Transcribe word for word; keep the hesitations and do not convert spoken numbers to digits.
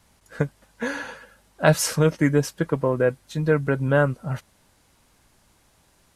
Absolutely despicable that gingerbread men are